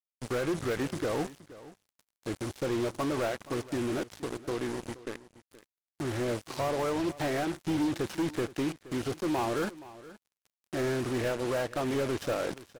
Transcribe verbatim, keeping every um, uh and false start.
breaded, ready to go. They've been setting up on the rack for a few minutes, so the coating will be fixed. We have hot oil in the pan, heating to three fifty, use a thermometer, and we have a rack on the other side.